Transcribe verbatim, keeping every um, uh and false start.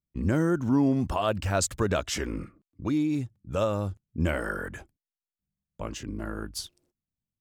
Nerd Room Podcast Production. We the Nerd. Bunch of nerds.